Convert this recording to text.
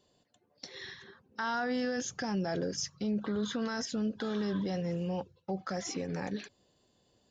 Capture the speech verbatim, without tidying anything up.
Ha habido escándalos, incluso un asunto de lesbianismo ocasional.